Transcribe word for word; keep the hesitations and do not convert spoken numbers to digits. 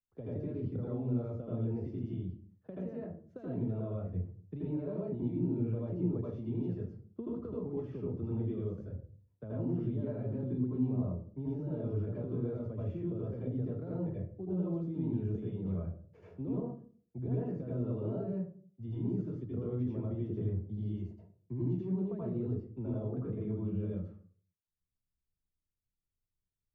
Котята хитроумно расставленных сетей. Хотя сами виноваты. Тренировать невинную животину почти месяц, тут кто хочет шепотом наберется. К тому же я рогатую понимал, не знаю уже который раз по счету отходить от ранка удовольствие ниже среднего. Но Галя сказала «надо», Дениса с Петровичем ответили «есть». Ничего не поделать, наука требует жертв.